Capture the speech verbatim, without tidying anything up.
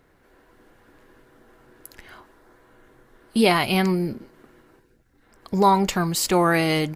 Yeah, and long-term storage